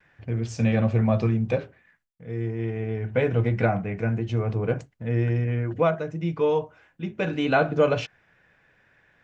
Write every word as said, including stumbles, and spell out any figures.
le persone che hanno fermato l'Inter. E Pedro che è grande, grande giocatore. E guarda, ti dico, lì per lì l'arbitro ha lasciato